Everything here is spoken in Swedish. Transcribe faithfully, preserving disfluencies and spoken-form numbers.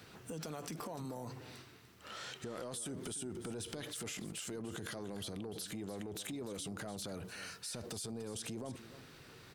utan att det kommer. Jag, jag har super, super respekt för, för jag brukar kalla dem så här låtskrivare, låtskrivare som kan så här, sätta sig ner och skriva